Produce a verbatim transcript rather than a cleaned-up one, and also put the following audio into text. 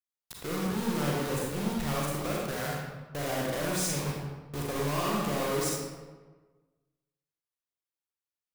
The moonlight was any house but that that I had ever seen, with the long galleries